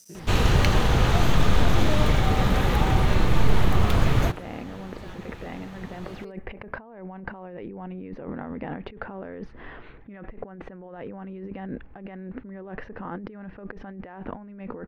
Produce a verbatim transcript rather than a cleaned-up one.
Bang or one specific thing. And for example, if you like pick a color, one color that you want to use over and over again, or two colors, you know, pick one symbol that you want to use again, again from your lexicon. Do you want to focus on death? Only make work